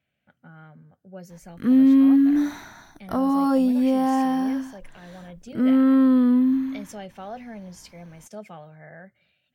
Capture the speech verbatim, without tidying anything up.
um, was a self-published mm. author. And I was oh, like, oh my gosh, yeah. are you serious? Like, I want to do that. Mm. And so I followed her on Instagram. I still follow her.